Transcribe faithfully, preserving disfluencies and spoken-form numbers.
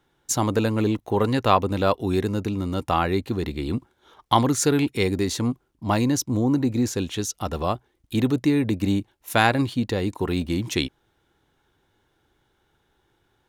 സമതലങ്ങളിൽ കുറഞ്ഞ താപനില ഉയരുന്നതിൽ നിന്ന് താഴേക്ക് വരികയും അമൃത്സറിൽ ഏകദേശം മൈനസ് മൂന്ന് ഡിഗ്രി സെൽഷ്യസ് അഥവാ ഇരുപത്തിയേഴ് ഡിഗ്രി ഫാരൻഹീറ്റായി കുറയുകയും ചെയ്യും.